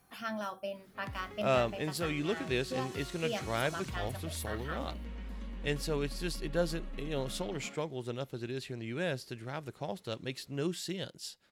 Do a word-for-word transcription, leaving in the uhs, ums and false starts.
ทางเราเป็นประกัน เป็นการ Um, ไปป and ระ so กัน you งา look น at this, เพื่อ and it's เต going รี to ยม drive สำหรับ the การ cost กำ of เนิดสัตว์ solar ให้ up. And so it's just, it doesn't, you know, solar struggles enough as it is here in the U S to drive the cost up makes no sense.